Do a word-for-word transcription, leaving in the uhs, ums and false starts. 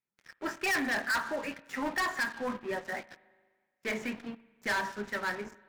उसके अंदर आपको एक छोटा सा कोड दिया जाएगा, जैसे कि चार सौ चवालीस